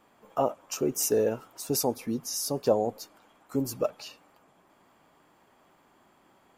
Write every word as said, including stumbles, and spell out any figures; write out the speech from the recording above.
A Schweitzer, soixante-huit, cent quarante Kunsbach